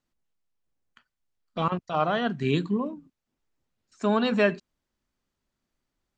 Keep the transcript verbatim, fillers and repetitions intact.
कांतारा यार देख लो, सोने से अच्छा।